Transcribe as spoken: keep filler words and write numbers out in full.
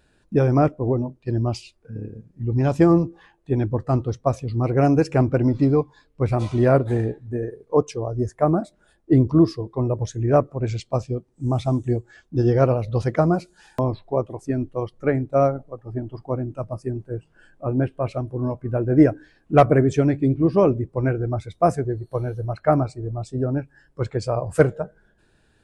Y además, pues bueno, tiene más eh, iluminación, tiene por tanto espacios más grandes que han permitido pues ampliar de, de ocho a diez camas, incluso con la posibilidad por ese espacio más amplio de llegar a las doce camas. Unos cuatrocientos treinta, cuatrocientos cuarenta pacientes al mes pasan por un hospital de día. La previsión es que incluso al disponer de más espacios, de disponer de más camas y de más sillones, pues que esa oferta